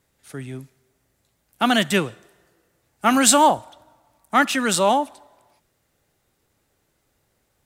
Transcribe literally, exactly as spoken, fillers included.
for you. I'm going to do it. I'm resolved. Aren't you resolved?